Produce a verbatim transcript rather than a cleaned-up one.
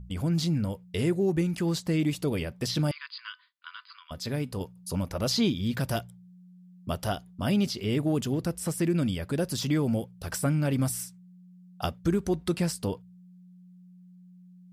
日本人の英語を勉強している人がやってしまいがちななつの間違いとその正しい言い方、また毎日英語を上達させるのに役立つ資料もたくさんあります。Apple Podcast